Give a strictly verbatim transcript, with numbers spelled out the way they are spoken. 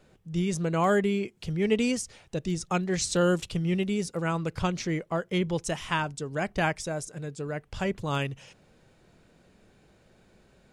these minority communities, that these underserved communities around the country are able to have direct access and a direct pipeline